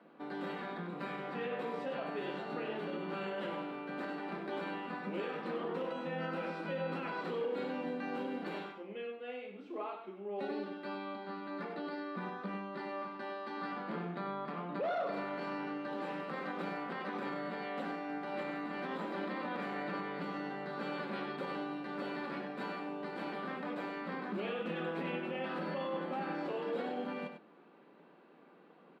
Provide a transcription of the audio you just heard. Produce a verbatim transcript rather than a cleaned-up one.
Rock and roll. Well, then I came down for my soul.